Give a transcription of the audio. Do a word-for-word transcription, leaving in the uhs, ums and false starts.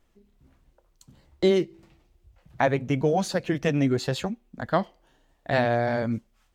et avec des grosses facultés de négociation, d'accord ? euh,